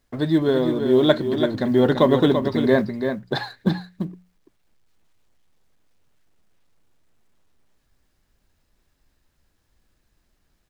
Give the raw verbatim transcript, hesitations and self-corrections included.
فيديو بي- بيقول لك البت- كان بيوريك هو بياكل البتنجان.